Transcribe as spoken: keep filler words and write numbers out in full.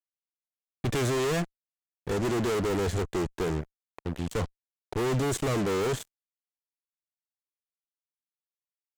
비틀즈의 에브리데이 어반에 수록되어 있던 곡이죠. 골든 슬럼버스